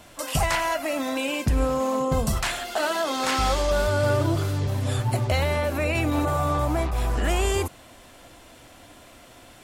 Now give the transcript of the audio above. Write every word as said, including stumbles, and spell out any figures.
Carry me through, oh, every moment leads